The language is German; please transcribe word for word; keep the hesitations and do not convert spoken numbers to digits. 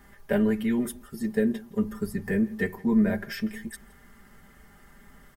Dann Regierungspräsident und Präsident der kurmärkischen Kriegsmarine.